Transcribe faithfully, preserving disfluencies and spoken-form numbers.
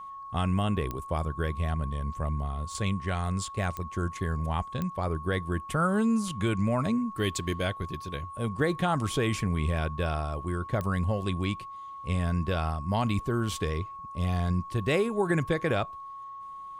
on Monday with Father Greg Hammond in from uh, Saint John's Catholic Church here in Wahpeton. Father Greg returns. Good morning. Great to be back with you today. A great conversation we had. Uh, we were covering Holy Week and uh, Maundy Thursday, and today we're going to pick it up